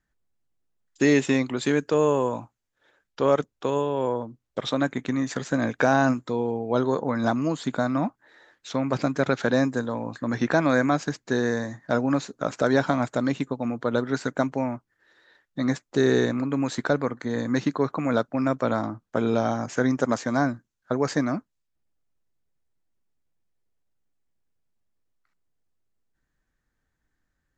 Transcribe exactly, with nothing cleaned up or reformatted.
Sí, sí, inclusive todo, todo, ar- todo persona que quiere iniciarse en el canto o algo, o en la música, ¿no? Son bastante referentes los, los mexicanos. Además, este, algunos hasta viajan hasta México como para abrirse el campo en este mundo musical, porque México es como la cuna para, para la ser internacional. Algo así, ¿no?